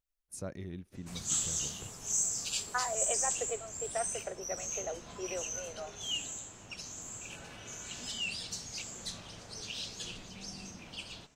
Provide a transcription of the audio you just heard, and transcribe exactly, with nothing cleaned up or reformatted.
e il film si interrompe. Ah, esatto, che non si sa se praticamente la uccide o meno.